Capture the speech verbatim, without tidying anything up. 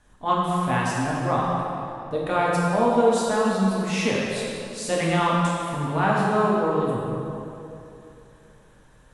Unfasten that rock that guides all those thousands of ships setting out from Glasgow or Liverpool.